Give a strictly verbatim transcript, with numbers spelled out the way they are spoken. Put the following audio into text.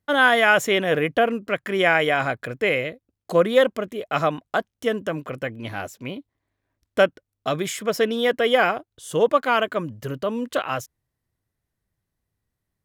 अनायासेन रिटर्न् प्रक्रियायाः कृते कोरियर् प्रति अहम् अत्यन्तं कृतज्ञः अस्मि, तत् अविश्वसनीयतया सोपकारकं द्रुतं च आसीत्।